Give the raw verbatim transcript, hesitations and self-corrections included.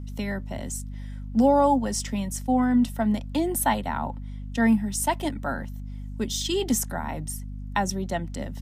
therapist, Laurel was transformed from the inside out during her second birth, which she describes as redemptive.